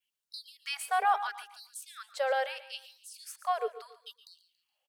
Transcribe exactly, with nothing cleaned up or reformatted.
ଦେଶର ଅଧିକାଂଶ ଅଞ୍ଚଳରେ ଏହି ଶୁଷ୍କ ଋତୁ